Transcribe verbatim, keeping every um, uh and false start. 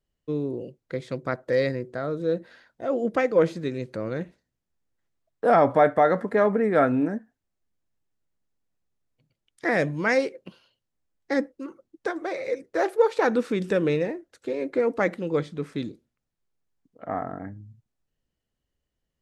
o- questão paterna e tal. É, é, o pai gosta dele, então, né? Ah, o pai paga porque é obrigado, né? É, mas é, também ele deve gostar do filho também, né? Quem, quem é o pai que não gosta do filho? Ah,